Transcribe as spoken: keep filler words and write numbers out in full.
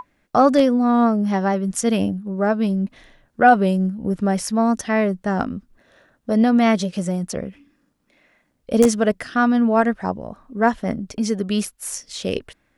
All day long have I been sitting, rubbing, rubbing with my small tired thumb, but no magic has answered. It is but a common water pebble, roughened into the beast's shape,